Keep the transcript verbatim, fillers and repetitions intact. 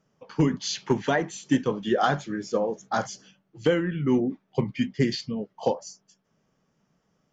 approach provides state-of-the-art results at very low computational cost.